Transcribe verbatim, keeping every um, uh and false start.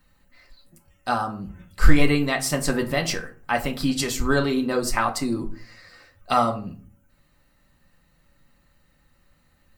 um, creating that sense of adventure. I think he just really knows how to um,